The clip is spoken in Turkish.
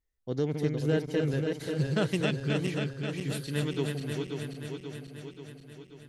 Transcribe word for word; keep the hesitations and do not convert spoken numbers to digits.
Odamı temizlerken de aynen klinik üstüne mi dokunmuş?